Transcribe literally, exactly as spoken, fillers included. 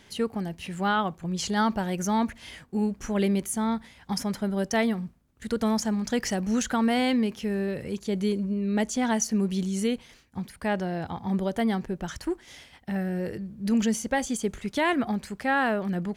qu'on a pu voir pour Michelin, par exemple, ou pour les médecins en Centre-Bretagne, ont plutôt tendance à montrer que ça bouge quand même et, que, et qu'il y a des matières à se mobiliser, en tout cas de, en, en Bretagne, un peu partout. Euh, donc je ne sais pas si c'est plus calme. En tout cas, on a beaucoup